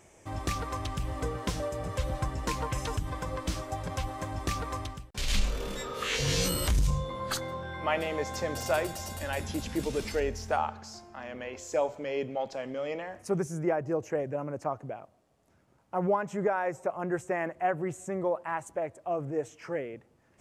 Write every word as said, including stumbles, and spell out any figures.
My name is Tim Sykes, and I teach people to trade stocks. I am a self-made multimillionaire. So this is the ideal trade that I'm going to talk about. I want you guys to understand every single aspect of this trade.